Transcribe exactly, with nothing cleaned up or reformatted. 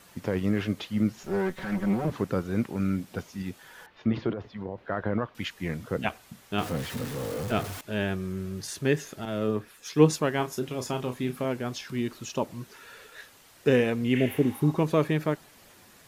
italienischen Teams äh, kein Kanonenfutter sind und dass sie es ist nicht so, dass die überhaupt gar kein Rugby spielen können. Ja, ja. So, ja. Ähm, Smith, äh, Schluss war ganz interessant auf jeden Fall, ganz schwierig zu stoppen. Ähm, jemand für die Zukunft auf jeden Fall.